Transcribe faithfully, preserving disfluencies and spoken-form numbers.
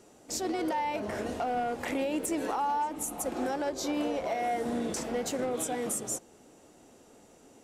Actually, like uh, creative arts, technology, and natural sciences.